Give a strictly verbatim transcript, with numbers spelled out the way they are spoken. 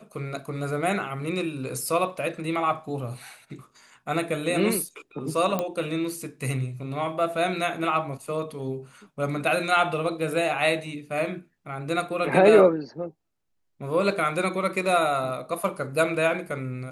كنا كنا زمان عاملين ال- الصاله بتاعتنا دي ملعب كوره. انا كان ليا امم. نص الصاله، هو كان ليه النص التاني. كنا نقعد بقى فاهم نع- نلعب ماتشات و... ولما نتعادل نلعب ضربات جزاء عادي فاهم. كان عندنا كوره ايوه كده. بالظبط. ما بقول لك كان عندنا كوره كده، كفر كانت جامده يعني. كان